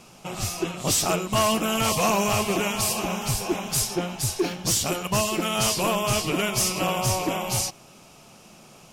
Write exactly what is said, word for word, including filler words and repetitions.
مسلمان با عبدالله، مسلمان با عبدالله.